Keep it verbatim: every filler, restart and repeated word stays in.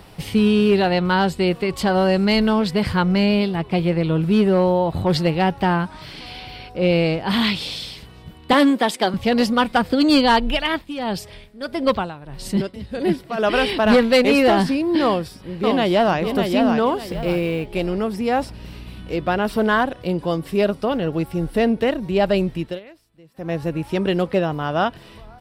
Decir, además de Te he echado de menos, Déjame, La calle del olvido, Ojos de gata, eh, ay, tantas canciones. Marta Zúñiga, gracias. No tengo palabras. No tienes palabras para Bienvenida. Estos himnos. Bien no, hallada, bien estos hallada, himnos bien hallada. Eh, que en unos días eh, van a sonar en concierto en el Wizzing Center, día veintitrés de este mes de diciembre, no queda nada.